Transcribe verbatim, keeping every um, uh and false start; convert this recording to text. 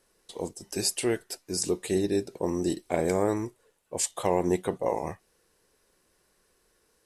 of the district is located on the island of Cara Nicobar.